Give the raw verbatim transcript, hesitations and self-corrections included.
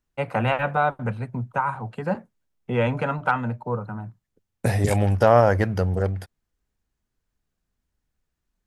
هي كلعبة بالريتم بتاعها وكده، هي يمكن أمتع من الكورة كمان. هي ممتعة جدا بجد.